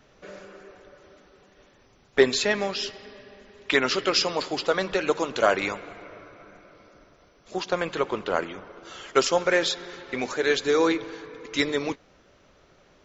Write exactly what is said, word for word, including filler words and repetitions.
Pensemos que nosotros somos justamente lo contrario. Justamente lo contrario. Los hombres y mujeres de hoy tienden mucho